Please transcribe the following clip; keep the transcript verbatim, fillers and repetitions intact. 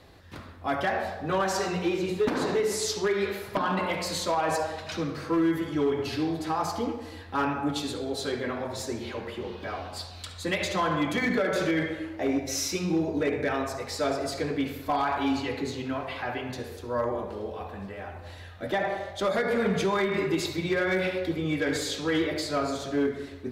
Okay, nice and easy. So there's three fun exercises to improve your dual tasking, um, which is also going to obviously help your balance. So next time you do go to do a single leg balance exercise, it's going to be far easier because you're not having to throw a ball up and down. Okay, so I hope you enjoyed this video, giving you those three exercises to do with